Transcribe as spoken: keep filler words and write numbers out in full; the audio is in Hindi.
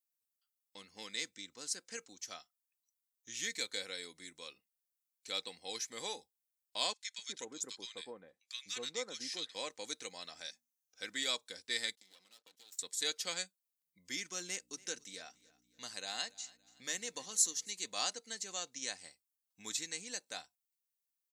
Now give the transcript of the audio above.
उन्होंने बीरबल से फिर पूछा, ये क्या कह रहे हो बीरबल, क्या तुम होश में हो? आपकी पवित्र पवित्र पुस्तकों ने गंगा नदी को और पवित्र माना है, फिर भी आप कहते हैं कि यमुना का जल सबसे अच्छा है। बीरबल ने उत्तर दिया, महाराज, मैंने बहुत सोचने के बाद अपना जवाब दिया है, मुझे नहीं लगता